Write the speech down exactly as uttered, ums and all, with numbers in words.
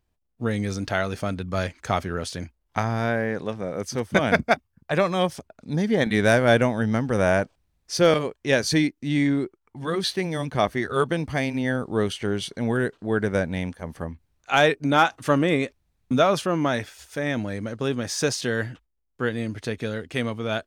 ring is entirely funded by coffee roasting. I love that. That's so fun. I don't know if maybe I knew that, but I don't remember that. So yeah, so you, you roasting your own coffee, Urban Pioneer Roasters, and where where did that name come from? I not from me. That was from my family. I believe my sister, Brittany in particular, came up with that.